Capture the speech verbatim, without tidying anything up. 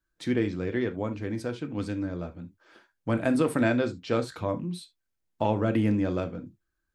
two days later, he had one training session, was in the eleven. When Enzo Fernandez just comes already in the eleven,